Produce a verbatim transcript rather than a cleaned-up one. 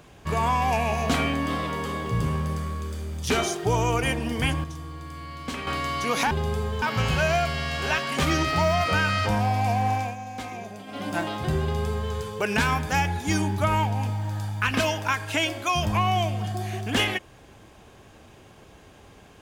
Gone. Just what it meant to have a love like you for my own. But now that you gone, I know I can't go on.